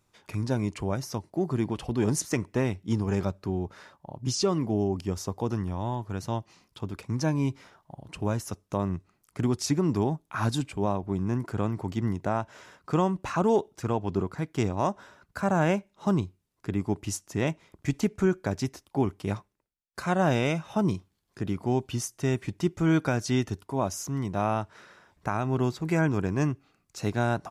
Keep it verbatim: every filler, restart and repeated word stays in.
굉장히 좋아했었고, 그리고 저도 연습생 때 이 노래가 또 어, 미션곡이었었거든요. 그래서 저도 굉장히 어, 좋아했었던, 그리고 지금도 아주 좋아하고 있는 그런 곡입니다. 그럼 바로 들어보도록 할게요. 카라의 허니, 그리고 비스트의 뷰티풀까지 듣고 올게요. 카라의 허니, 그리고 비스트의 뷰티풀까지 듣고 왔습니다. 다음으로 소개할 노래는 제가